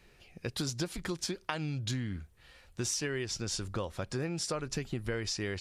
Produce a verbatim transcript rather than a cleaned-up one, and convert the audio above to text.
It was difficult to undo the seriousness of golf. I then started taking it very seriously.